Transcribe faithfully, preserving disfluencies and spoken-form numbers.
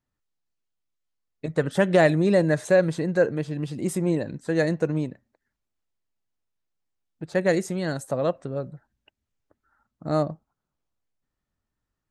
انت بتشجع الميلان نفسها، مش انتر، مش مش الاي سي ميلان، بتشجع انتر ميلان. بتشجع الاي سي ميلان، انا استغربت برضه. اه.